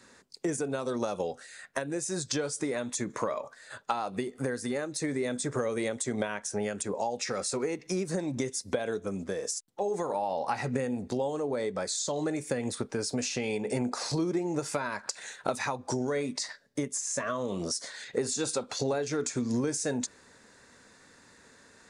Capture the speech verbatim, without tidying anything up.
is another level, and this is just the M two Pro. Uh, the, there's the M two, the M two Pro, the M two Max, and the M two Ultra, so it even gets better than this. Overall, I have been blown away by so many things with this machine, including the fact of how great it sounds. It's just a pleasure to listen to.